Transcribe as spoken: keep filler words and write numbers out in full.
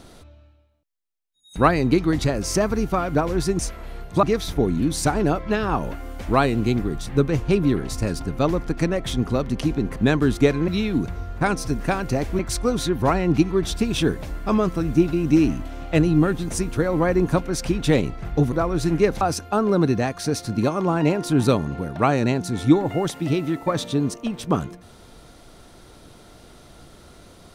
Ryan Gingrich has seventy-five dollars in gifts for you. Sign up now. Ryan Gingrich, the behaviorist, has developed the Connection Club to keep in members getting to you. Constant contact with exclusive Ryan Gingrich t-shirt, a monthly D V D, an emergency trail riding compass keychain, over dollars in gifts, plus unlimited access to the online answer zone where Ryan answers your horse behavior questions each month.